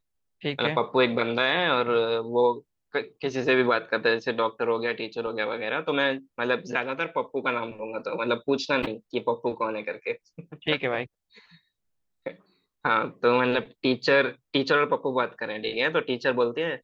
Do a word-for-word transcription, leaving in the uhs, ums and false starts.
ठीक मतलब है। पप्पू एक बंदा है और वो क- किसी से भी बात करता है, जैसे डॉक्टर हो गया, टीचर हो गया वगैरह, तो मैं मतलब ज्यादातर पप्पू का नाम लूंगा, तो मतलब पूछना नहीं कि पप्पू कौन है करके। ठीक है भाई। हाँ, तो मतलब टीचर टीचर और पप्पू बात करें, ठीक है, तो टीचर बोलती है,